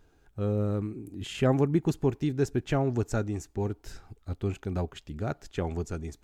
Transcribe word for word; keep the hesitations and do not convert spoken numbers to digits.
Uh, și am vorbit cu sportivi despre ce au învățat din sport atunci când au câștigat, ce au învățat din